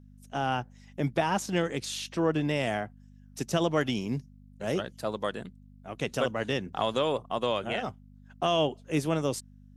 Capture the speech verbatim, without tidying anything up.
uh, ambassador extraordinaire to Telebardine, right? Right, Telebardine. Okay, Telebardine. Although, although again, oh, oh, he's one of those